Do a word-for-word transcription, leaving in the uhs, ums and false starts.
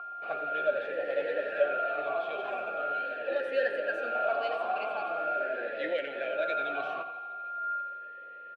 Están cumpliendo los ciertos parámetros que son reconocidos en el mundo. ¿Cómo ha sido la aceptación por parte de las empresas? Y bueno, la verdad que tenemos